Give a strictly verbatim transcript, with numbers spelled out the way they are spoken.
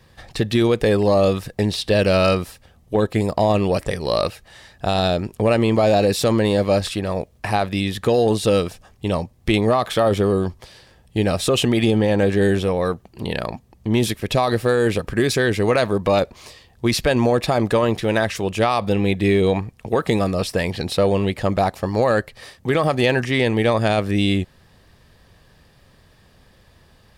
to do what they love instead of working on what they love. Um, what I mean by that is so many of us, you know, have these goals of, you know, being rock stars or, you know, social media managers or, you know, music photographers or producers or whatever, but we spend more time going to an actual job than we do working on those things. And so when we come back from work, we don't have the energy and we don't have the